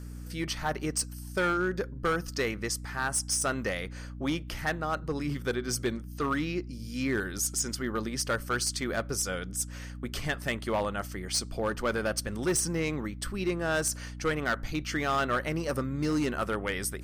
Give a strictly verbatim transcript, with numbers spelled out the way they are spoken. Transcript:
Refuge had its third birthday this past Sunday. We cannot believe that it has been three years since we released our first two episodes. We can't thank you all enough for your support, whether that's been listening, retweeting us, joining our Patreon, or any of a million other ways that